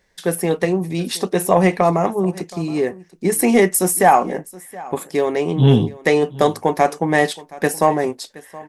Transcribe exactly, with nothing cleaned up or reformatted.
Tipo assim, eu tenho visto o pessoal reclamar muito que isso em rede social, né? Porque eu nem Hum. tenho tanto contato com o médico pessoalmente.